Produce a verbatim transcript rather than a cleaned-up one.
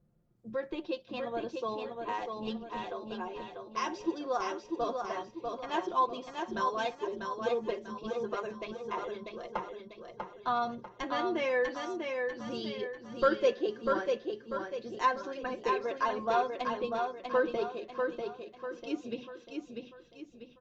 birthday cake candle that is sold at Yankee Candle that I absolutely love, both of them, and that's what all these smell like, with little bits and pieces of other things added into it. Um, and then there's then there's the birthday cake birthday cake one, which is absolutely my favorite. I love anything birthday cake birthday cake. Excuse me, excuse me, excuse me.